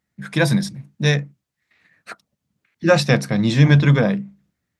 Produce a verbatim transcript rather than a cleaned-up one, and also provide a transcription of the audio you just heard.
吹き出すんですね。で、吹き出したやつがにじゅうメートルぐらい